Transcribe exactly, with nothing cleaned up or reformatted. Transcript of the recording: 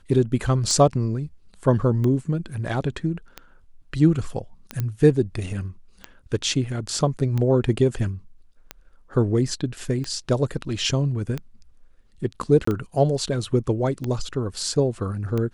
It had become suddenly, from her movement and attitude, beautiful and vivid to him that she had something more to give him. Her wasted face delicately shone with it. It glittered almost as with the white luster of silver in her